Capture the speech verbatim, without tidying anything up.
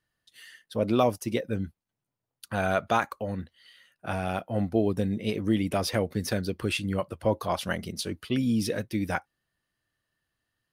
So I'd love to get them uh, back on uh, on board, and it really does help in terms of pushing you up the podcast ranking. So please uh, do that.